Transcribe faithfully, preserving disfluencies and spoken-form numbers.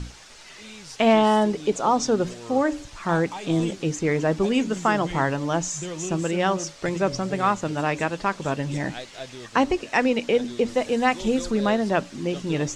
And it's also the fourth part in a series. I believe the final part, unless somebody else brings up something awesome that I got to talk about in here. I think, I mean, in, if that, in that case, we might end up making it a